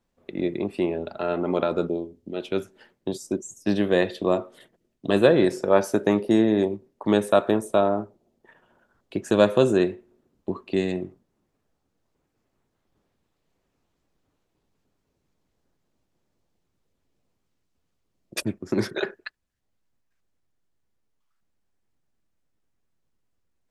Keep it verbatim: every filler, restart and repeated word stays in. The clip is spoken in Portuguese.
E, enfim, a, a namorada do Matheus, a gente se, se diverte lá. Mas é isso, eu acho que você tem que começar a pensar o que que você vai fazer. Porque,